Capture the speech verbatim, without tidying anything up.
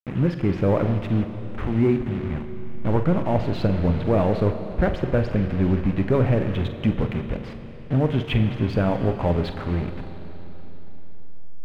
In this case, though, I want to create an email. Now we're going to also send one as well, so perhaps the best thing to do would be to go ahead and just duplicate this. And we'll just change this out. We'll call this create.